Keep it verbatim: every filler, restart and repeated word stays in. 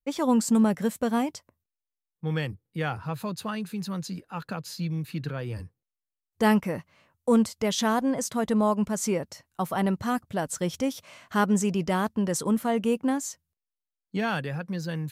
Sicherungsnummer griffbereit? Moment, ja, H V zwei zwei acht acht sieben vier drei eins. Danke. Und der Schaden ist heute Morgen passiert. Auf einem Parkplatz, richtig? Haben Sie die Daten des Unfallgegners? Ja, der hat mir seinen